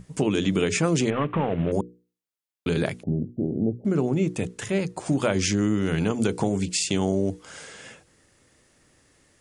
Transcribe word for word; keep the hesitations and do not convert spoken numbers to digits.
pour le libre-échange et encore moins pour le lac Mead. M. Mulroney était très courageux, un homme de conviction.